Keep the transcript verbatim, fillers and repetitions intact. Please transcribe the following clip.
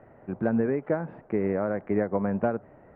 El plan de becas, que ahora quería comentar,